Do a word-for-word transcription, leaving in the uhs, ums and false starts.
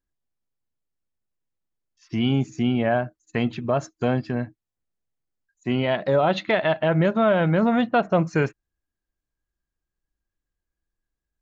Sim, sim, é. Sente bastante, né? Sim, é, eu acho que é, é a mesma, é a mesma meditação que você.